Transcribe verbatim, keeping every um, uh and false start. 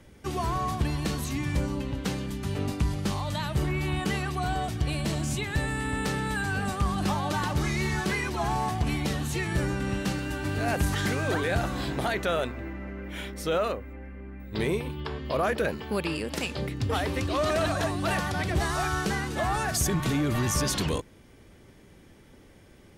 My turn. So, me or I turn? What do you think? I think. Oh, oh, oh, oh, oh, oh. Simply irresistible.